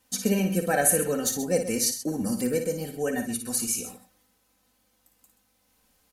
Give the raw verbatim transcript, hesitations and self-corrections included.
creen que para hacer buenos juguetes uno debe tener buena disposición.